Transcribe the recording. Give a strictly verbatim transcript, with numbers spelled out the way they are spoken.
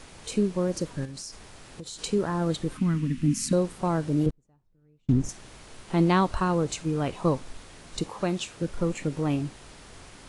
Two words of hers, which two hours before would have been so far beneath his aspirations, had now power to relight hope, to quench reproach or blame.